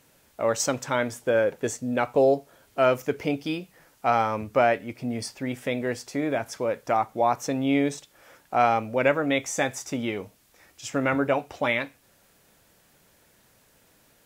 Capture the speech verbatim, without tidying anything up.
or sometimes the this knuckle of the pinky, um, but you can use three fingers too. That's what Doc Watson used. Um, whatever makes sense to you. Just remember, don't plant.